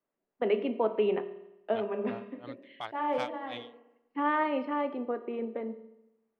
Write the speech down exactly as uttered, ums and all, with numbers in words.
เหมือนได้กินโปรตีนอ่ะเออมัน อ่าแล้วมันปั กใช่ภาพใช่ให้ใช่ใช่กินโปรตีนเป็น